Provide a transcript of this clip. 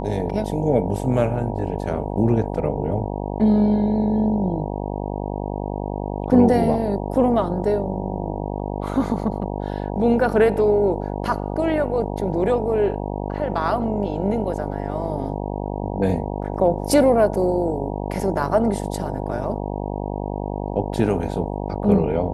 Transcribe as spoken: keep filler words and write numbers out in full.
네, 이 친구가 무슨 말 하는지를 잘 모르겠더라고요. 음. 근데 막, 그러면 안 돼요. 뭔가 그래도 바꾸려고 좀 노력을 할 마음이 있는 거잖아요. 네. 그러니까 억지로라도 계속 나가는 게 좋지 않을까요? 억지로 계속 밖으로요? 음.